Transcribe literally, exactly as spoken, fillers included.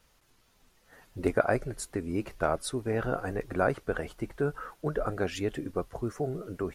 Der geeignetste Weg dazu wäre eine gleichberechtigte und engagierte Überprüfung durch